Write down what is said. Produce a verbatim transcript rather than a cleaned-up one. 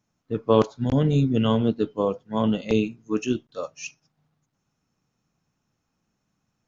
دپارتمانی به نام دپارتمان A وجود داشت.